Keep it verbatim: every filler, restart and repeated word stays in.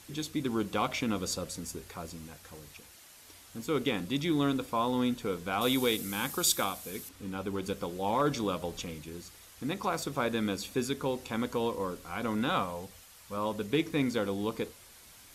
It could just be the reduction of a substance that's causing that color change. And so again, did you learn the following to evaluate macroscopic, in other words, at the large level changes, and then classify them as physical, chemical, or I don't know? Well, the big things are to look at